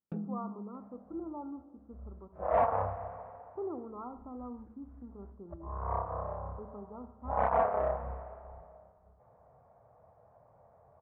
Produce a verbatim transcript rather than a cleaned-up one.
fu amânată până la nu știu ce sărbătoare. Până una alta l-au închis într-o tăie. Îl păzeau șapte.